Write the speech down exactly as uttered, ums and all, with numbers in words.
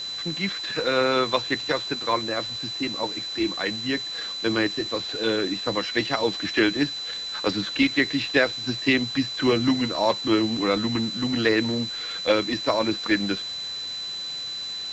Gift, äh, was wirklich aufs zentrale Nervensystem auch extrem einwirkt, wenn man jetzt etwas, äh, ich sag mal, schwächer aufgestellt ist. Also es geht wirklich Nervensystem bis zur Lungenatmung oder Lungen, Lungenlähmung, äh, ist da alles drin. Das